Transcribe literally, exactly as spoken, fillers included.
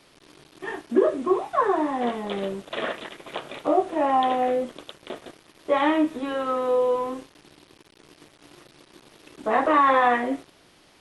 Good boy. Okay. Thank you. Bye-bye.